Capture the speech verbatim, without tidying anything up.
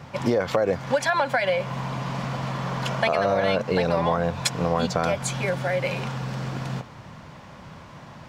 Yeah, Friday. What time on Friday? Like in the morning? Uh, yeah, like in the morning. In the morning time. He gets here Friday.